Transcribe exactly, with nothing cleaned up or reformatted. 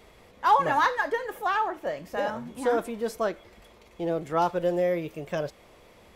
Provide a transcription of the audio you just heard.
Oh, no, no I'm not doing the flour thing. So, yeah. So if you just like, you know, drop it in there, you can kind of